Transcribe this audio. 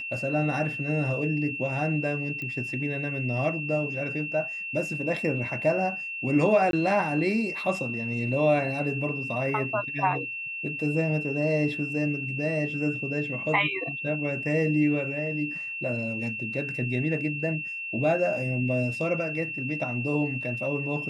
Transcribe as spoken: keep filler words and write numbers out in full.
اصل انا عارف ان انا هقول لك وهندم وانت مش هتسيبيني انام النهارده ومش عارف ايه بتاع. بس في الاخر حكى لها، واللي هو قال لها عليه حصل، يعني اللي هو يعني قعدت برضه تعيط حصل فعلا. وتعمل، وانت ازاي ما تقولهاش وازاي ما تجيبهاش وازاي ما تاخدهاش في حضنك ايوه. مش عارف وريتها ورالي. لا لا بجد بجد كانت جميله جدا. وبعد ما ساره بقى جت البيت عندهم، كان في اول موقف